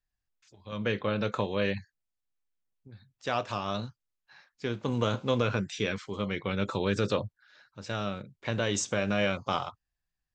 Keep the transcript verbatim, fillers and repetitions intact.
符合美国人的口味，加糖就弄得弄得很甜，符合美国人的口味，这种好像 Panda is Bad 那样吧。